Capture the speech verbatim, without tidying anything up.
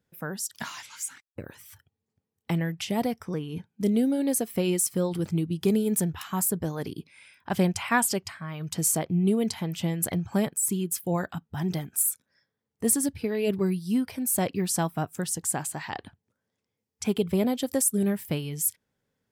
First, oh, I love signs. Earth. Energetically, the new moon is a phase filled with new beginnings and possibility, a fantastic time to set new intentions and plant seeds for abundance. This is a period where you can set yourself up for success ahead. Take advantage of this lunar phase